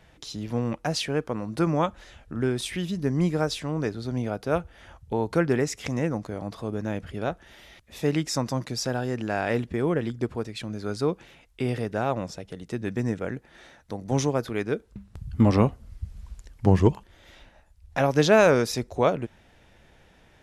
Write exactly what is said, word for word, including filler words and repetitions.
qui vont assurer pendant deux mois le suivi de migration des oiseaux migrateurs au col de l'Escrinet, donc euh, entre Aubenas et Privas. Félix en tant que salarié de la L P O, la Ligue de protection des oiseaux, et Reda en sa qualité de bénévole. Donc bonjour à tous les deux. Bonjour. Bonjour. Alors déjà, euh, c'est quoi le...